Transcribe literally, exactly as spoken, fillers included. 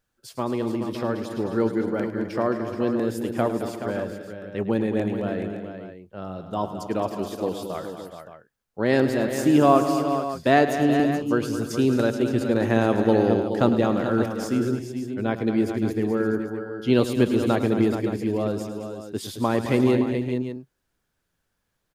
is finally going to lead the Chargers to a real good record. Chargers win this. They cover the spread. They win it anyway. Uh, Dolphins get off to a slow start. Rams at Seahawks. Bad team versus a team that I think is going to have a little come down to earth this season. They're not going to be as good as they were. Geno Smith is not going to be as good as he was. That's just my opinion.